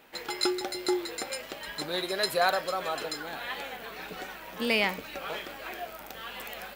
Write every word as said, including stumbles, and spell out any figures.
மேடிக்கனா சேர பூரா மாத்தணுமே இல்லையா?